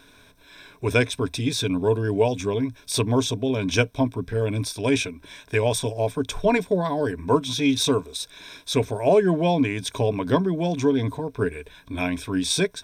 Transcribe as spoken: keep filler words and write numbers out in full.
With expertise in rotary well drilling, submersible, and jet pump repair and installation, they also offer twenty-four hour emergency service. So for all your well needs, call Montgomery Well Drilling Incorporated, nine three six,